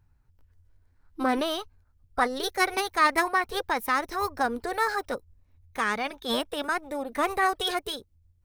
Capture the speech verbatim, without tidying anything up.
મને પલ્લીકરનઈ કાદવમાંથી પસાર થવું ગમતું ન હતું કારણ કે તેમાં દુર્ગંધ આવતી હતી.